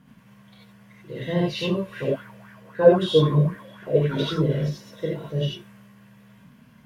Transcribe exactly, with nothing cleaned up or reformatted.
Les réactions furent, comme son nom avec le cinéaste, très partagées.